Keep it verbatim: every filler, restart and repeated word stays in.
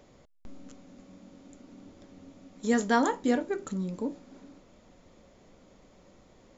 я сдала первую книгу